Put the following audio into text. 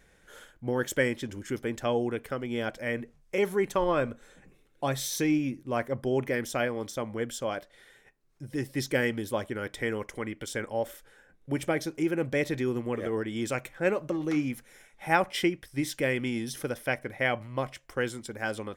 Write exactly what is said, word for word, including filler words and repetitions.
More expansions, which we've been told are coming out, and every time I see like a board game sale on some website, th- this game is like, you know, ten or twenty percent off, which makes it even a better deal than what yep. it already is. I cannot believe how cheap this game is for the fact that how much presence it has on a